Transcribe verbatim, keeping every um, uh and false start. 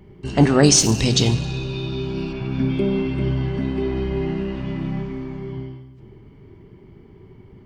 and racing pigeon.